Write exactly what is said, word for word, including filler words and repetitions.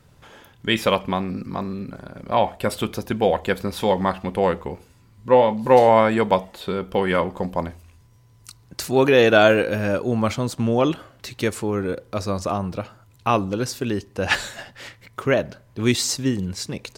visar att man, man ja, kan studsa tillbaka efter en svag match mot A I K. Bra, bra jobbat Poja och kompani. Två grejer där. eh, Omarssons mål tycker jag får, alltså hans andra, alldeles för lite cred. Det var ju svinsnyggt.